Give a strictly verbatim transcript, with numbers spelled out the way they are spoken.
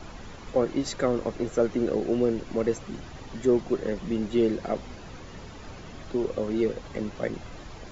On each count of insulting a woman's modesty, Joe could have been jailed up to a year and fined.